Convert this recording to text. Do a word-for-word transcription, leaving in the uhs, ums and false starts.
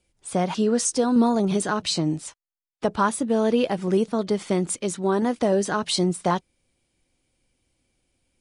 said he was still mulling his options. The possibility of lethal defense is one of those options that